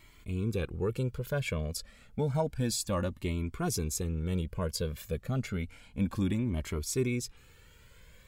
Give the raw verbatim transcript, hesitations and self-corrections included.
aimed at working professionals will help his startup gain presence in many parts of the country, including metro cities.